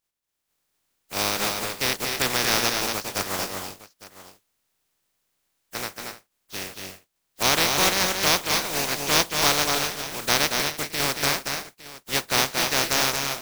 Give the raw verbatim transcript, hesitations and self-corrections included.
और उनके उन पे मैं ज़्यादा फोकस कर रहा हूँ, है ना? जी जी। और एक और स्टॉक स्टॉक वाला वाला वो डायरेक्ट इक्विटी होता है, ये काफ़ी ज़्यादा